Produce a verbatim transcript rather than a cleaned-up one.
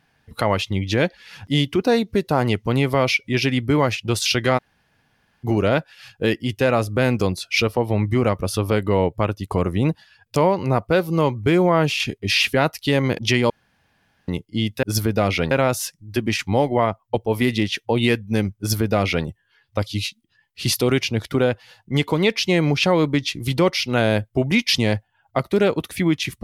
szukałaś nigdzie. I tutaj pytanie, ponieważ jeżeli byłaś dostrzegana górę i teraz będąc szefową biura prasowego partii Korwin, to na pewno byłaś świadkiem dziejowych i te z wydarzeń. Teraz, gdybyś mogła opowiedzieć o jednym z wydarzeń takich historycznych, które niekoniecznie musiały być widoczne publicznie, a które utkwiły ci w